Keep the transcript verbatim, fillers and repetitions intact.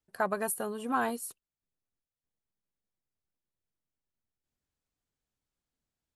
acaba gastando demais.